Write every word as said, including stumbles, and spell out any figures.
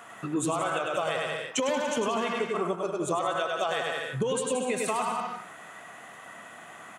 गुजारा जाता है, चौक चौराहे के ऊपर वक्त गुजारा जाता है, दोस्तों के साथ